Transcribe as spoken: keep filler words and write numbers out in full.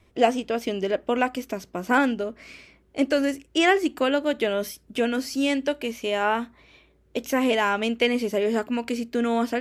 la situación de la, por la que estás pasando. Entonces, ir al psicólogo yo no, yo no siento que sea exageradamente necesario. O sea, como que si tú no vas al